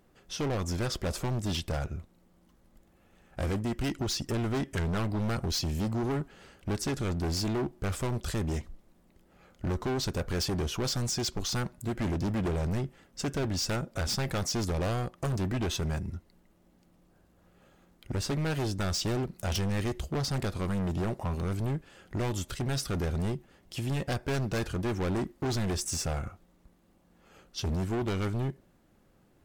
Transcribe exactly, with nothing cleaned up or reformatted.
sur leurs diverses plateformes digitales. Avec des prix aussi élevés et un engouement aussi vigoureux, le titre de Zillow performe très bien. Le cours s'est apprécié de soixante-six pour cent depuis le début de l'année, s'établissant à cinquante-six dollars en début de semaine. Le segment résidentiel a généré trois cent quatre-vingts millions en revenus lors du trimestre dernier, qui vient à peine d'être dévoilé aux investisseurs. Ce niveau de revenus